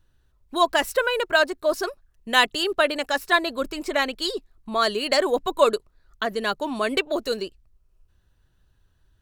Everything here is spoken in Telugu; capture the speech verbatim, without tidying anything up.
ఓ కష్టమైన ప్రాజెక్ట్ కోసం నా టీం పడిన కష్టాన్ని గుర్తించడానికి మా లీడర్ ఒప్పుకోడు, అది నాకు మండిపోతుంది.